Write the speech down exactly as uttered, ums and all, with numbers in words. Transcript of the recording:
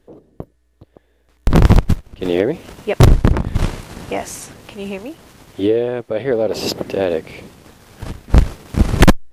Can you hear me? Yep. Yes. Can you hear me? Yeah, but I hear a lot of static.